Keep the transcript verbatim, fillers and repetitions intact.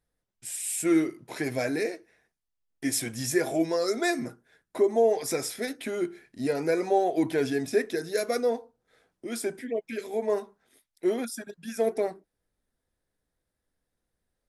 se prévalaient et se disaient romains eux-mêmes. Comment ça se fait qu'il y a un Allemand au quinzième siècle qui a dit, ah bah non, eux c'est plus l'Empire romain, eux c'est les Byzantins.